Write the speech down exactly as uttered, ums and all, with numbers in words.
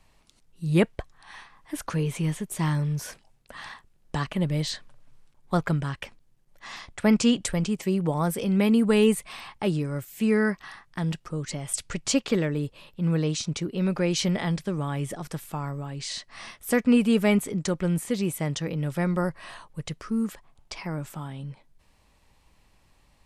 Yep, as crazy as it sounds. Back in a bit. Welcome back. twenty twenty-three was, in many ways, a year of fear and protest, particularly in relation to immigration and the rise of the far right. Certainly the events in Dublin city centre in November were to prove terrifying.